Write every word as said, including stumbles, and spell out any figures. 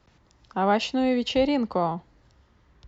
овощную вечеринку